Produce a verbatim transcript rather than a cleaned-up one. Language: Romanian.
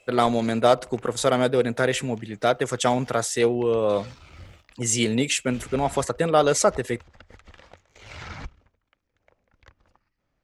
la un moment dat cu profesoara mea de orientare și mobilitate, făcea un traseu uh, zilnic și pentru că nu a fost atent, l-a lăsat efectiv.